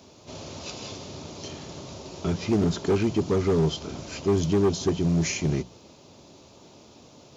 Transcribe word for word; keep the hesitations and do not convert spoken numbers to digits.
Афина, скажите, пожалуйста, что сделать с этим мужчиной?